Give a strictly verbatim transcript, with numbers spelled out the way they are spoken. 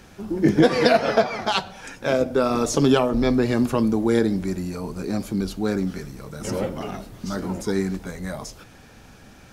And uh, some of y'all remember him from the wedding video, the infamous wedding video. That's all. I'm not going to say anything else.